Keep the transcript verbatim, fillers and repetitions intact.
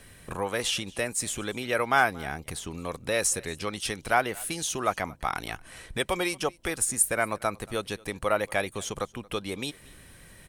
Rovesci intensi sull'Emilia-Romagna, anche sul nord-est, regioni centrali e fin sulla Campania. Nel pomeriggio persisteranno tante piogge e temporali a carico soprattutto di Emilia